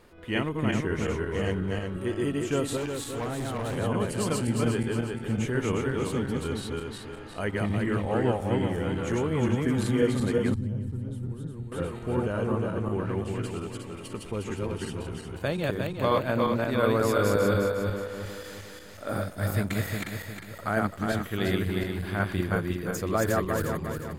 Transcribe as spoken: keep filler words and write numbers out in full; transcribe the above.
Piano concerto, and, and it, it, it just flies by. I know it's a seventy-minute concerto. Listen to this. I got I hear all of the uh, joy and enthusiasm that you uh, poured out on that organ. It's just a pleasure to listen to. Thank you. Thank you. Well, and, and, and you know, it's, uh, uh, I think I'm particularly happy that it's a live album.